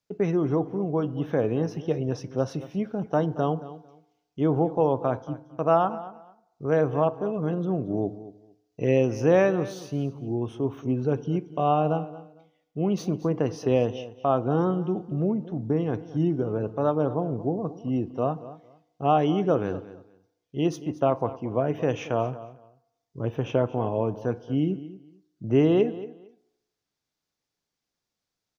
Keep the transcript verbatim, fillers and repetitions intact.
Se perder o jogo por um gol de diferença, que ainda se classifica, tá? Então, eu vou colocar aqui para levar pelo menos um gol. É zero vírgula cinco gols sofridos aqui para um vírgula cinquenta e sete. Pagando muito bem aqui, galera, para levar um gol aqui, tá? Aí, galera, esse pitaco aqui vai fechar. Vai fechar com a odds aqui de